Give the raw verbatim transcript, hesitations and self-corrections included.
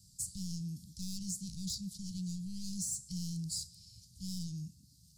Um, God is the ocean flooding over us, and um,